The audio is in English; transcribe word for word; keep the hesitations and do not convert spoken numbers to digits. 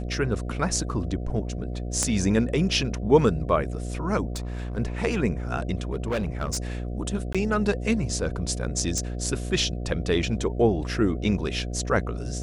doctrine of classical deportment, seizing an ancient woman by the throat and hailing her into a dwelling house would have been under any circumstances sufficient temptation to all true English stragglers.